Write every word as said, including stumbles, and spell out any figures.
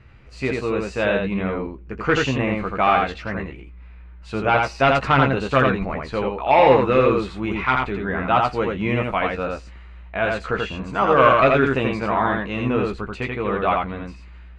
C S Lewis said, you know, the Christian name for God is Trinity. So that's that's kind of the starting point. So all of those we have to agree on. That's what unifies us as Christians. Now there are other things that aren't in those particular documents